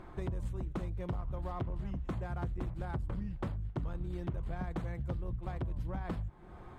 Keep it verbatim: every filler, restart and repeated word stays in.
Stay to sleep thinking about the robbery that I did last week. Money in the bag, banker look like a drag.